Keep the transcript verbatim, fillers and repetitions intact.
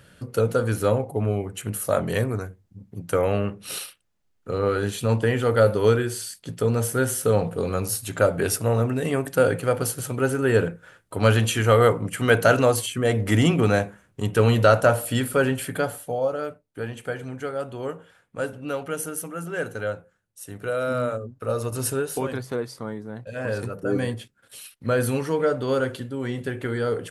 tanta visão como o time do Flamengo, né? Então, ah, a gente não tem jogadores que estão na seleção, pelo menos de cabeça, eu não lembro nenhum que, tá, que vai para a seleção brasileira. Como a gente joga, tipo, metade do nosso time é gringo, né? Então, em data FIFA, a gente fica fora, a gente perde muito jogador, mas não para a seleção brasileira, tá ligado? Sim para Uhum. para as outras seleções. Outras seleções, né? Com É, certeza. exatamente. Mas um jogador aqui do Inter que eu ia,